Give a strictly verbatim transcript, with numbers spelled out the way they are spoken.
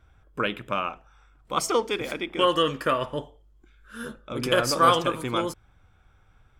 break apart. But I still did it. I did good. Well done, Carl. Oh, yeah, I'm not technically man.